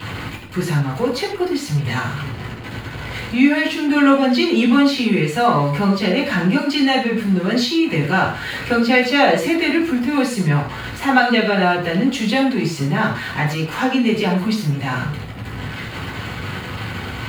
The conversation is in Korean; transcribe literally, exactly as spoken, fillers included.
부상하고 체포됐습니다. 유혈 충돌로 번진 이번 시위에서 경찰의 강경 진압에 분노한 시위대가 경찰차 세 대를 불태웠으며 사망자가 나왔다는 주장도 있으나 아직 확인되지 않고 있습니다.